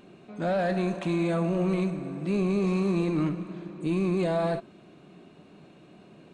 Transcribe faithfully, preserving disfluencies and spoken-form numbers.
مالك يوم الدين إياك